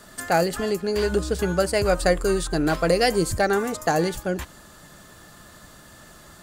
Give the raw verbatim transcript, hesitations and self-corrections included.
stylish में लिखने के लिए दोस्तों सिंपल सा एक वेबसाइट को यूज़ करना पड़ेगा जिसका नाम है स्टाइलिश फॉन्ट